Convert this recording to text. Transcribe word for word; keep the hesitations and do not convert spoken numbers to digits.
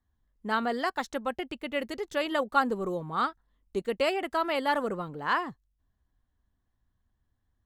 நாமெல்லாம் கஷ்டப்பட்டு டிக்கெட் எடுத்துட்டு ட்ரெயின்ல உட்கார்ந்து வருவோமா? டிக்கெட்டே எடுக்காம எல்லாரும் வருவாங்களா?